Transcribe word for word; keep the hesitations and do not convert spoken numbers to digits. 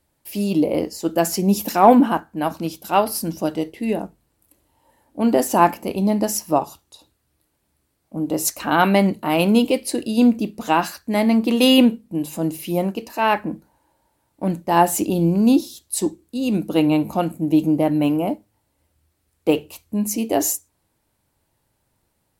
viele, so dass sie nicht Raum hatten, auch nicht draußen vor der Tür. Und er sagte ihnen das Wort. Und es kamen einige zu ihm, die brachten einen Gelähmten von Vieren getragen. Und da sie ihn nicht zu ihm bringen konnten wegen der Menge, deckten sie das